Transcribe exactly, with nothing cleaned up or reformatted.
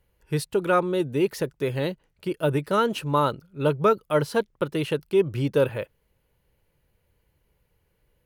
Histogram में देख सकते हैं कि अधिकांश मान लगभग अड़सठ प्रतिशत के भीतर है।